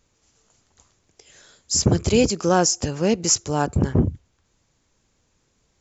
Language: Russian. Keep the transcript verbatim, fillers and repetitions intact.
смотреть глаз тв бесплатно